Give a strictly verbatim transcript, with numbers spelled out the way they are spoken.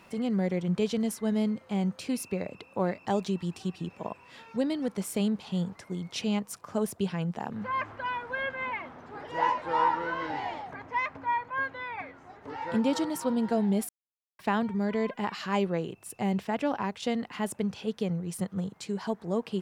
and murdered Indigenous women and Two-Spirit, or L G B T people. Women with the same paint lead chants close behind them. Protect our women! Protect our women! Protect our mothers! Protect Indigenous women go missing, found murdered at high rates, and federal action has been taken recently to help locate